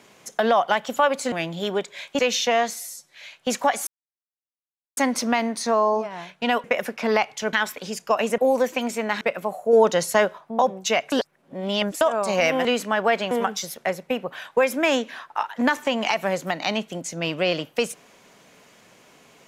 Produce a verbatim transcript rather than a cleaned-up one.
A lot. Like, if I were to ring, he would... He's vicious, he's quite sentimental, yeah. you know, a bit of a collector of house that he's got. He's all the things in the bit of a hoarder, so mm. objects mean a lot to him. Mm. I lose my wedding mm. as much as, as a people. Whereas me, uh, nothing ever has meant anything to me, really, physically.